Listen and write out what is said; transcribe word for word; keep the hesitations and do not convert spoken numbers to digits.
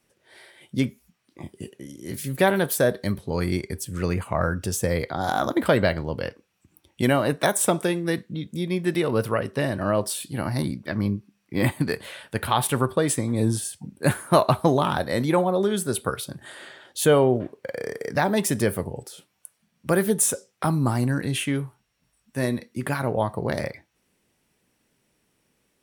You, if you've got an upset employee, it's really hard to say, uh, let me call you back in a little bit. You know, if that's something that you, you need to deal with right then, or else, you know, hey, I mean, yeah, the, the cost of replacing is a lot and you don't want to lose this person. So uh, that makes it difficult. But if it's a minor issue, then you got to walk away.